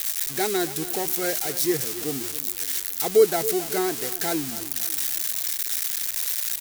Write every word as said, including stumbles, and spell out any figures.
Ghana dukɔ ƒe adziehe gome. Abodafo gã ɖeka li.